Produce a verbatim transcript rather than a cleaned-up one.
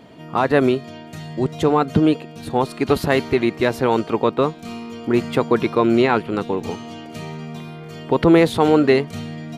আজ আমি উচ্চ মাধ্যমিক সংস্কৃত সাহিত্যের ইতিহাসের অন্তর্গত মৃচ্ছকটিকম নিয়ে আলোচনা করব। প্রথমে এর সম্বন্ধে